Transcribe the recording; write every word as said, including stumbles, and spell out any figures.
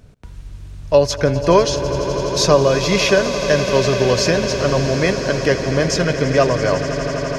Els cantors s'elegixen entre els adolescents en el moment en què comencen a canviar la veu.